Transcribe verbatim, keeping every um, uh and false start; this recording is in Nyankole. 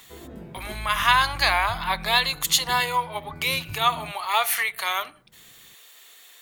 Omu mahanga agarikukirayo obugaiga omu Africa